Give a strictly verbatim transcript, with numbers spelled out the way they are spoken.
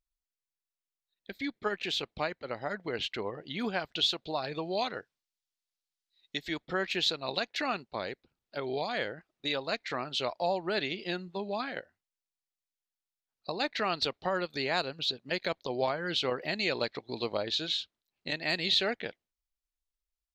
If you purchase a pipe at a hardware store, you have to supply the water. If you purchase an electron pipe, a wire, the electrons are already in the wire. Electrons are part of the atoms that make up the wires or any electrical devices in any circuit.